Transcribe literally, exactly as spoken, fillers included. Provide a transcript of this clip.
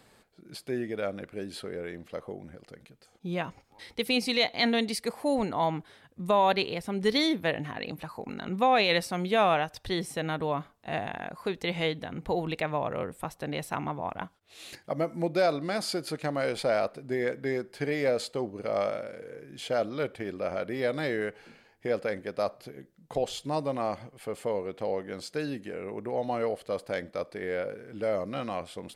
stiger den i pris så är det inflation helt enkelt. Ja, det finns ju ändå en diskussion om vad det är som driver den här inflationen. Vad är det som gör att priserna då eh, skjuter i höjden på olika varor fastän det är samma vara? Ja, men modellmässigt så kan man ju säga att det, det är tre stora källor till det här. Det ena är ju helt enkelt att kostnaderna för företagen stiger, och då har man ju oftast tänkt att det är lönerna som